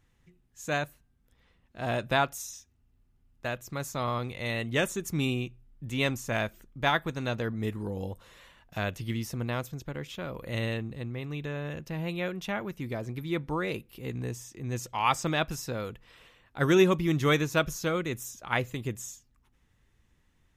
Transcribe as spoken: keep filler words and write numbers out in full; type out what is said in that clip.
Seth, uh, that's that's my song. And yes, it's me, D M Seth, back with another mid-roll uh, to give you some announcements about our show, and and mainly to to hang out and chat with you guys and give you a break in this in this awesome episode. I really hope you enjoy this episode. It's I think it's